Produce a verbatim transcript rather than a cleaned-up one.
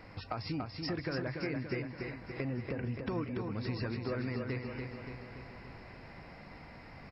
así, así cerca de la gente, en el territorio, como se dice habitualmente.